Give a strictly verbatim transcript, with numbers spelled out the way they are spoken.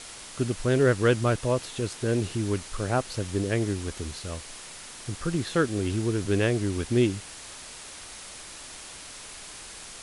Could the planter have read my thoughts just then, he would perhaps have been angry with himself, and pretty certainly he would have been angry with me.